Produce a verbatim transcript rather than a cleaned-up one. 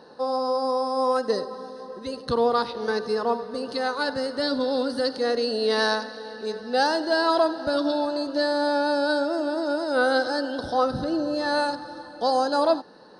ذكر رحمة ربك عبده زكريا إذ نادى ربه نداء خفيا قال رب